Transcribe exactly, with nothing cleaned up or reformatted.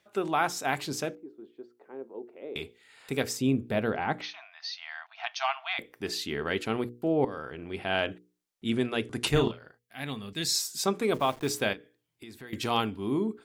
The last action set piece was just kind of okay. I think I've seen better action this year. We had John Wick this year, right? John Wick four, and we had even like The Killer. I don't know. There's something about this that is very John Woo,